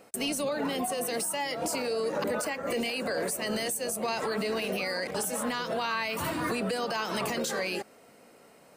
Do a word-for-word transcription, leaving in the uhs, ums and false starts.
These ordinances are set to protect the neighbors, and this is what we're doing here. This is not why we build out in the country.